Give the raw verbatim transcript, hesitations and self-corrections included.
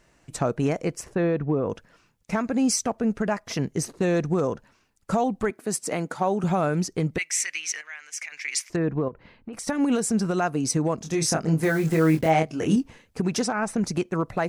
Utopia, it's third world. Companies stopping production is third world. Cold breakfasts and cold homes in big cities around this country is third world. Next time we listen to the lovies who want to do something very, very badly, can we just ask them to get the replacement